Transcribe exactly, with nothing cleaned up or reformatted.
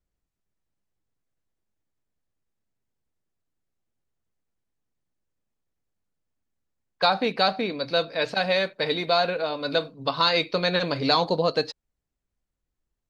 काफी काफी मतलब ऐसा है, पहली बार अ, मतलब वहां एक तो मैंने महिलाओं को बहुत अच्छा